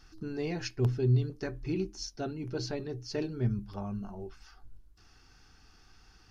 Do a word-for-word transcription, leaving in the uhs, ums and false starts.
Nährstoffe nimmt der Pilz dann über seine Zellmembran auf.